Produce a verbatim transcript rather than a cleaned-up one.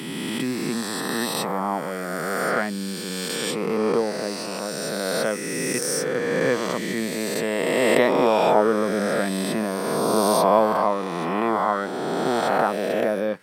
Get your horror loving friends, you know, old horror, new horror, gather together